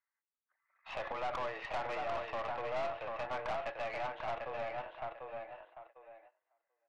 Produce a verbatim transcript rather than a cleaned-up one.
Sekulako izar gehiago sortu da, zezenak kazetegian sartu den, sartu den, sartu den.